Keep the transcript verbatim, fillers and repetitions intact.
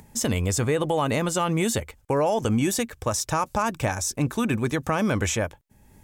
Listening is available on Amazon Music for all the music plus top podcasts included with your Prime membership.